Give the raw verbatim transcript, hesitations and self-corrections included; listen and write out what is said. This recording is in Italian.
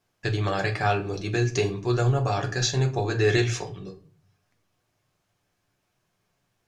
Di mare calmo e di bel tempo, da una barca se ne può vedere il fondo.